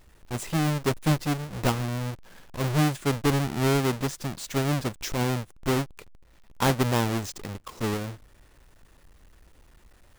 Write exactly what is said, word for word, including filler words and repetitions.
as he, defeated, dying, on whose forbidden ear the distant strains of triumph break, agonized and clear.